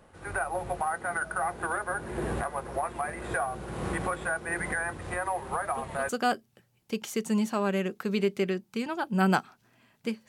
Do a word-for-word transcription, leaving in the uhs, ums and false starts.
to that local bartender across the river, and with one mighty shove, he pushed that baby grand piano right off that. が適切に触れる、くびれてるっていうのがななで、